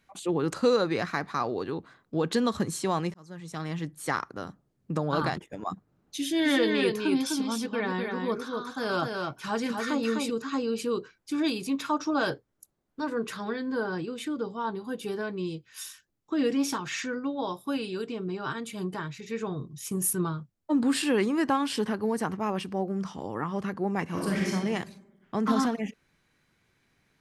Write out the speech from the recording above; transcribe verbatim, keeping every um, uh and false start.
当时我就特别害怕，我就我真的很希望那条钻石项链是假的，你懂我的感觉吗？就是你特别喜欢这个人，如果他他的条件太优秀，太优秀，就是已经超出了那种常人的优秀的话，你会觉得你会有点小失落，会有点没有安全感，是这种心思吗？嗯，不是，因为当时他跟我讲他爸爸是包工头，然后他给我买条钻石项链，然后那条项啊，链是